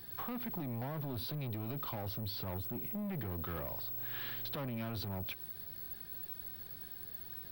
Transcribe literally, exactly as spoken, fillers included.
perfectly marvelous singing duo that calls themselves the Indigo Girls, starting out as an alternative